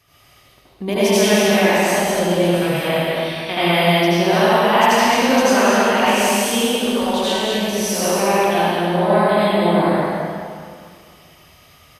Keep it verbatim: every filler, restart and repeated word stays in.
Minister Harris is leading for him. And, you know, as time goes on, I see the culture is so wrapped up more and more.